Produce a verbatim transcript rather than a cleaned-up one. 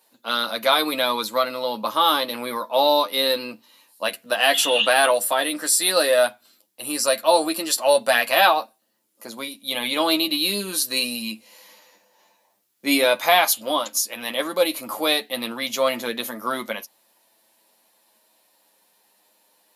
uh, a guy we know was running a little behind, and we were all in, like, the actual battle fighting Cresselia, and he's like, oh, we can just all back out, because we, you know, you only need to use the, the uh, pass once, and then everybody can quit and then rejoin into a different group, and it's